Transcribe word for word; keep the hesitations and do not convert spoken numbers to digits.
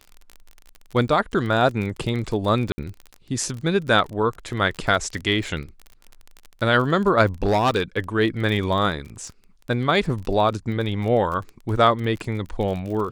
When Doctor Madden came to London, he submitted that work to my castigation, and I remember I blotted a great many lines, and might have blotted many more without making the poem worse.